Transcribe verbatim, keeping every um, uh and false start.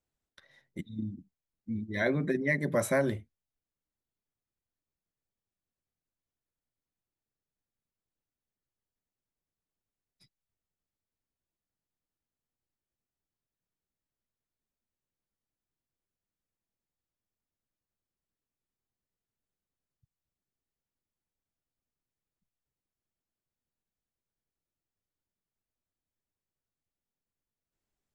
Y, y algo tenía que pasarle.